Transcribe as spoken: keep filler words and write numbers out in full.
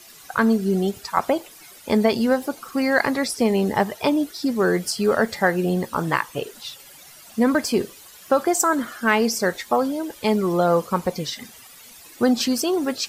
on a unique topic and that you have a clear understanding of any keywords you are targeting on that page. Number two, focus on high search volume and low competition. When choosing which